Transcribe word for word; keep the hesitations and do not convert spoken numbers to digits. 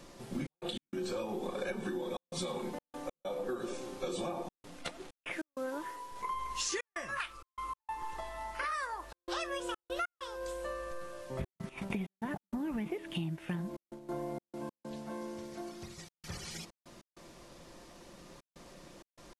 we'd like you to tell everyone on Zone about Earth as well. Cool. Sure! Oh, it was nice! There's a lot more where this came from.